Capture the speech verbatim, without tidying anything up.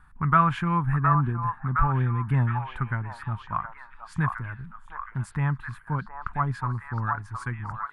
When Balashov had ended, Napoleon again took out his snuff box, sniffed at it, and stamped his foot twice on the floor as a signal.